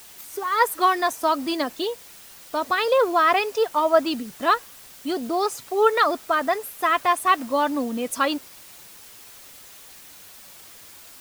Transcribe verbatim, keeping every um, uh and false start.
विश्वास गर्न सक्दिन कि तपाईँले वारेन्टी अवधिभित्र यो दोषपूर्ण उत्पादन साटासाट गर्नुहुने छैन।